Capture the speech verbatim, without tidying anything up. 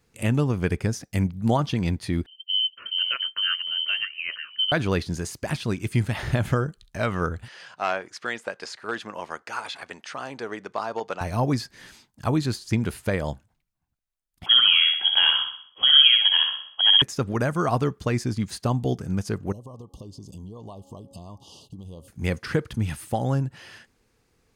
and the Leviticus and launching into congratulations, especially if you've ever, ever uh, experienced that discouragement over, gosh, I've been trying to read the Bible, but I always, I always just seem to fail. It's of whatever other places you've stumbled, in midst of whatever other places in your life right now, you may have, may have tripped, may have fallen.